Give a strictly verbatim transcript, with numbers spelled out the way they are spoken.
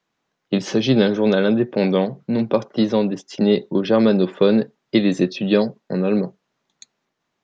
Il s'agit d'un journal indépendant, non partisan destiné aux germanophones et les étudiants en allemand.